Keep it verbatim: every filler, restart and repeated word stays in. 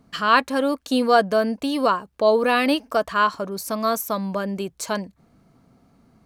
घाटहरू किंवदन्ती वा पौराणिक कथाहरूसँग सम्बन्धित छन्।